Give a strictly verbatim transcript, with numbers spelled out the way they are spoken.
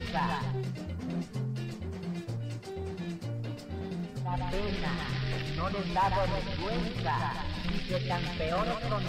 La pena no le da vergüenza y que campeones con